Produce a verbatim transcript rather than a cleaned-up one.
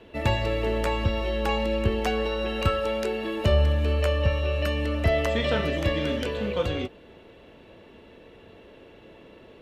수입산 돼지고기는 유통 과정이